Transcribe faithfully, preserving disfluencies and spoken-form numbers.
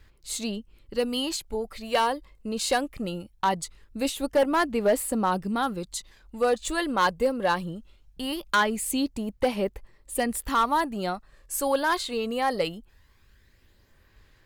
ਸ਼੍ਰੀ ਰਮੇਸ਼ ਪੋਖਰਿਯਾਲ ਨਿਸ਼ੰਕ ਨੇ ਅੱਜ ਵਿਸ਼ਵਕਰਮਾ ਦਿਵਸ ਸਮਾਗਮਾਂ ਵਿੱਚ ਵਰਚੁਅਲ ਮਾਧਿਅਮ ਰਾਹੀਂ ਏ ਆਈ ਸੀ ਟੀ ਈ ਤਹਿਤ ਸੰਸਥਾਵਾਂ ਦੀਆਂ ਸੋਲਾਂ ਸ਼੍ਰੇਣੀਆਂ ਲਈ